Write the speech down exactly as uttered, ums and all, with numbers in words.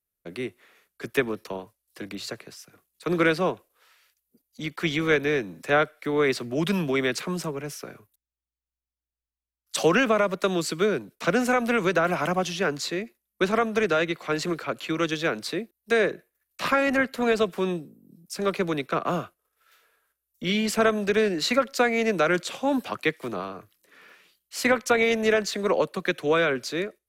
생각이 그때부터 들기 시작했어요. 저는 그래서 이, 그 이후에는 대학교에서 모든 모임에 참석을 했어요. 저를 바라봤던 모습은 다른 사람들을 왜 나를 알아봐주지 않지? 왜 사람들이 나에게 관심을 가, 기울여주지 않지? 근데 타인을 통해서 본, 생각해보니까 아, 이 사람들은 시각장애인인 나를 처음 봤겠구나. 시각장애인이란 친구를 어떻게 도와야 할지,